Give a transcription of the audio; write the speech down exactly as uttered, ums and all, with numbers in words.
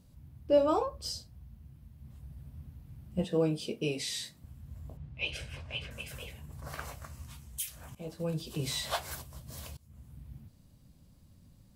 Want het hondje is... Even, even, even, even. Het hondje is